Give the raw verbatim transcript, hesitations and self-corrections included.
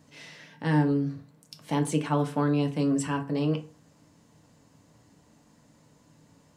um, fancy California things happening.